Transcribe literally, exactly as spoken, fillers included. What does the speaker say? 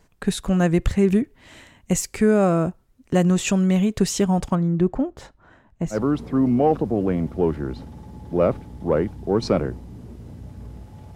que ce qu'on avait prévu? Est-ce que euh, la notion de mérite aussi rentre en ligne de compte? Est-ce... Drivers through multiple lane closures, left, right or center.